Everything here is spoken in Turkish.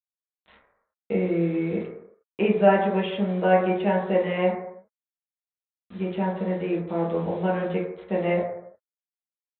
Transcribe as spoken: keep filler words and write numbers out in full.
Ee, Eczacıbaşı'nda geçen sene, geçen sene değil pardon, ondan önceki sene